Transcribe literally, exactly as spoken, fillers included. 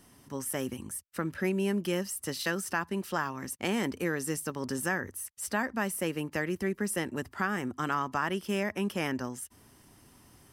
savings. From premium gifts to show-stopping flowers and irresistible desserts, start by saving thirty-three percent with Prime on all body care and candles.